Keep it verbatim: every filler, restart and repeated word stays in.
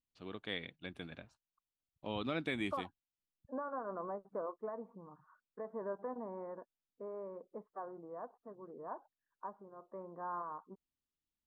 Seguro que la entenderás. ¿O no la entendiste? Co- No, no, no, no, me quedó clarísimo. Prefiero tener eh, estabilidad, seguridad, así no tenga